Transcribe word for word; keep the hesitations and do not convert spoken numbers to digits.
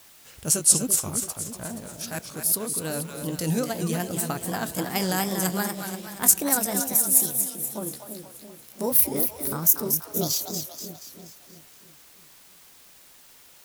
Dass er zurückfragt. Ja, schreibt kurz zurück oder nimmt den Hörer in die Hand und fragt nach, den einladen und sagt mal, was genau ist eigentlich das Ziel? Und wofür brauchst du mich?